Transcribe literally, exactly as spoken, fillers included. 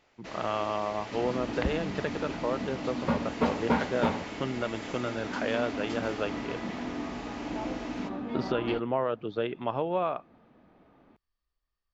آآ هو مبدئيًا كده، كده الحوار ديّة لازم أقول لك دي حاجة سُنّة من سُنَن الحياة زيّها زي زي المرض وزي ما هو